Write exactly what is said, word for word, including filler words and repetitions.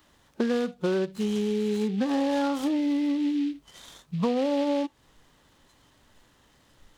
Le petit berger, bon